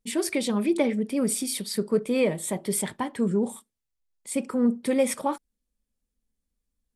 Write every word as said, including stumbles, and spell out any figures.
Une chose que j'ai envie d'ajouter aussi sur ce côté, euh, ça te sert pas toujours, c'est qu'on te laisse croire